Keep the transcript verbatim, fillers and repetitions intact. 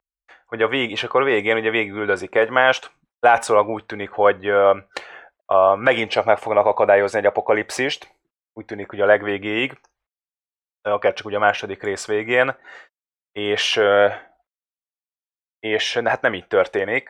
hogy a vég, és akkor a végén ugye végigüldözik egymást, látszólag úgy tűnik, hogy uh, uh, megint csak meg fognak akadályozni egy apokalipszist, úgy tűnik, hogy a legvégéig, akár csak ugye a második rész végén, és, uh, és hát nem így történik,